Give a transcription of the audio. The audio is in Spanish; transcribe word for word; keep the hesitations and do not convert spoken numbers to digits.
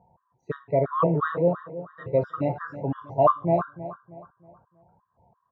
se cargan luego de personas como Batman,